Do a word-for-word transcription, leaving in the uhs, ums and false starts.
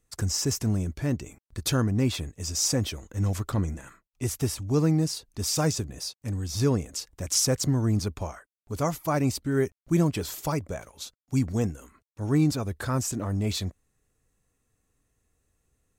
consistently impending, determination is essential in overcoming them. It's this willingness, decisiveness, and resilience that sets Marines apart. With our fighting spirit, we don't just fight battles, we win them. Marines are the constant our nation